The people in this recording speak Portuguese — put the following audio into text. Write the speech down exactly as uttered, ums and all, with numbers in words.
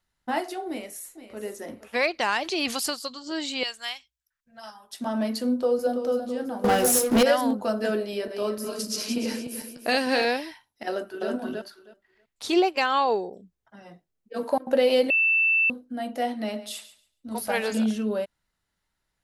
Mais de um mês, por exemplo. Verdade? E você usa todos os dias, né? Não, ultimamente eu não tô usando todo dia, não. Mas mesmo Não. quando eu lia todos os dias, Aham. ela dura muito. Que legal. É. Eu comprei ele na internet, no Comprou site ele- de Enjoei.